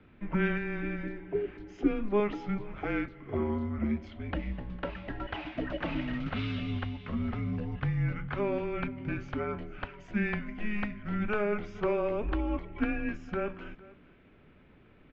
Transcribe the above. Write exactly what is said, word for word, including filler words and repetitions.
Sen varsın hep öğretmenim. Pırıl pırıl bir kalp desem, sevgi, hüner, sanat desem.